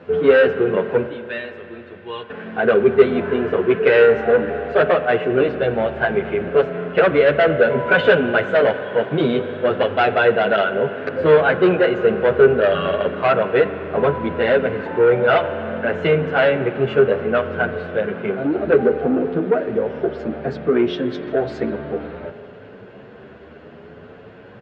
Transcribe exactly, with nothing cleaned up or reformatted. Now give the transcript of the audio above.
P S, going on community events or going to work, either weekday evenings or weekends. You know? So I thought I should really spend more time with him, because it cannot be every time the impression my son of, of me was about bye bye dada. You know? So I think that is an important uh, part of it. I want to be there when he's growing up. At the same time, making sure there's enough time to spend with him. And now that you're promoted, what are your hopes and aspirations for Singapore?